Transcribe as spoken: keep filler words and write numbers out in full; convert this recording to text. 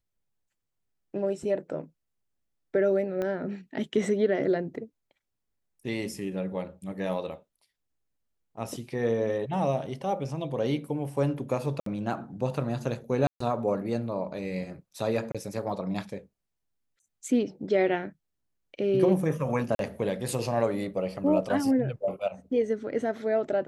Muy cierto. Pero bueno, nada, hay que seguir adelante. Sí, sí, tal cual, no queda otra. Así que nada, y estaba pensando por ahí cómo fue en tu caso terminar, vos terminaste la escuela ya volviendo, eh, ya habías presenciado cuando terminaste. Sí, ya era. ¿Y cómo eh, fue esa vuelta a la escuela? Que eso yo no lo viví, por ejemplo, la oh, ah, transición bueno, de volver. sí, ese fue, esa fue otra